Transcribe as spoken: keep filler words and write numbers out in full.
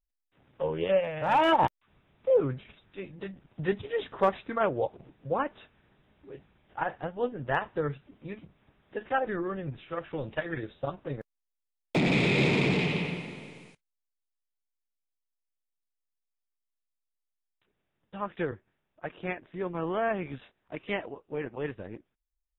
Oh yeah. Ah! Dude, did, did, did you just crush through my wall? What? I, I wasn't that thirsty. You, that's gotta be ruining the structural integrity of something. Doctor, I can't feel my legs. I can't. Wait, wait a second.